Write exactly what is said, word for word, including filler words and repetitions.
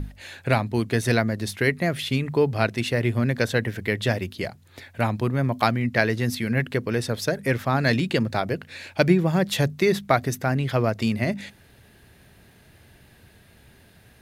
रामपुर के जिला मजिस्ट्रेट ने अफशीन को भारतीय शहरी होने का सर्टिफिकेट जारी किया। रामपुर में मकामी इंटेलिजेंस यूनिट के पुलिस अफसर इरफान अली के मुताबिक अभी वहां छत्तीस पाकिस्तानी खवातीन हैं